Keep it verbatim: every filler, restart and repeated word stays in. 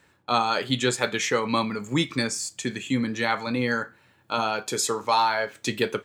Uh, he just had to show a moment of weakness to the human Javelineer uh, to survive, to get the